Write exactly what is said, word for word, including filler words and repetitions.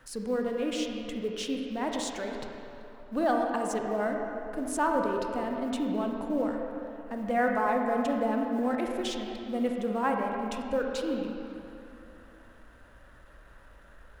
Subordination to the chief magistrate will, as it were, consolidate them into one corps, and thereby render them more efficient than if divided into thirteen.